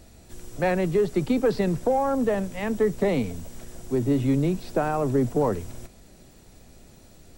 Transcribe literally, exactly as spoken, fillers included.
manages to keep us informed and entertained with his unique style of reporting.